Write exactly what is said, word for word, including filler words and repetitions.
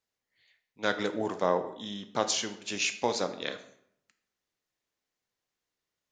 Nagle urwał i patrzył gdzieś poza mnie.